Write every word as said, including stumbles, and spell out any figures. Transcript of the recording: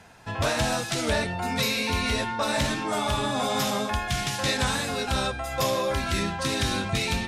Well, correct me if I am wrong, and I would love for you to be